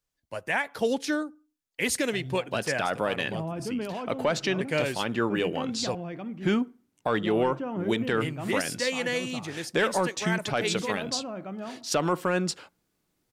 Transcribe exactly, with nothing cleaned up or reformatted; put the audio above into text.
But that culture, it's going to be put to Let's the test. Let's dive right in. A question to find your real ones. So, who are your winter in friends? This day and age, and this there are two types of friends. Summer friends